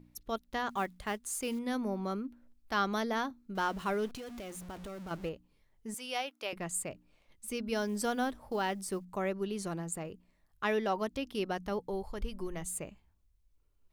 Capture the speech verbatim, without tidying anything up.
তেজপট্টা অৰ্থাৎ cinnamomum tamala বা ভাৰতীয় তেজপাতৰ বাবে জি আই টেগ আছে যি ব্যঞ্জনত সোৱাদ যোগ কৰে বুলি জনা যায় আৰু লগতে কেইবাটাও ঔষধি গুণ আছে।